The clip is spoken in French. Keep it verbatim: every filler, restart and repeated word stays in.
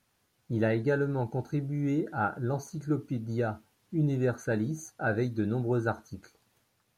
Il a également contribué à l'Encyclopædia Universalis avec de nombreux articles.